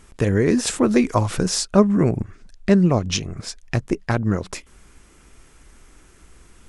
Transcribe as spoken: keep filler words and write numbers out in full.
There is for the office a room and lodgings at the Admiralty.